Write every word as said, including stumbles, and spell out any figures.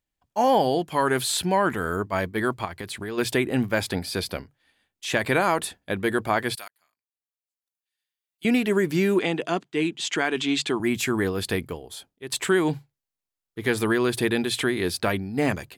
All part of Smarter by BiggerPockets real estate investing system. Check it out at bigger pockets dot com. You need to review and update strategies to reach your real estate goals. It's true, because the real estate industry is dynamic